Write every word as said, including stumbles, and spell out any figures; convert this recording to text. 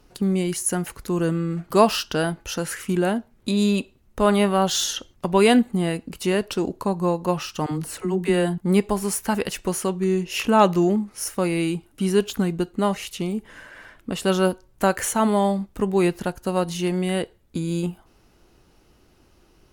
takim miejscem, w którym goszczę przez chwilę i ponieważ obojętnie gdzie czy u kogo goszcząc, lubię nie pozostawiać po sobie śladu swojej fizycznej bytności, myślę, że tak samo próbuję traktować Ziemię i